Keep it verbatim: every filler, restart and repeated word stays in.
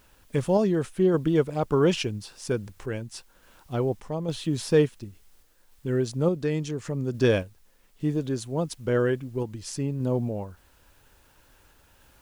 "If all your fear be of apparitions," said the prince, "I will promise you safety. There is no danger from the dead. He that is once buried will be seen no more."